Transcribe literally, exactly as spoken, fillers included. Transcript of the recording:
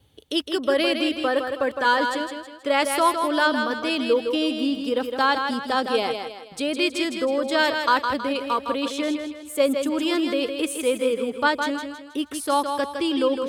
इक ब'रे दी परख पड़ताल च त्रै सौ कोला मते लोकें गी गिरफ्तार कीता गेआ ऐ, जेह्‌दे च दो ज्हार अट्ठ दे आपरेशन सेंचुरियन दे हिस्से दे रूपा च इक सौ कत्ती लोक